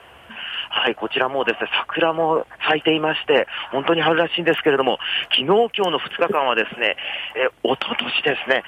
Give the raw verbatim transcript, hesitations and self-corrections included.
はい、こちらもですね、桜も咲いていまして、本当に春らしいんですけれども、昨日、今日のふつかかんはですね、えー、おととしですね、